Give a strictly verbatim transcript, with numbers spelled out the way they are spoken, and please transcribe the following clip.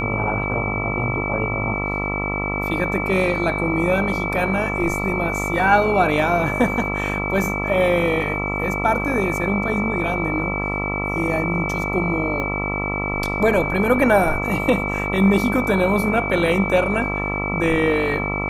Guadalajara, aquí en tu país, ¿no? Fíjate que la comida mexicana es demasiado variada. Pues eh, es parte de ser un país muy grande, ¿no? Y hay muchos como... Bueno, primero que nada, en México tenemos una pelea interna de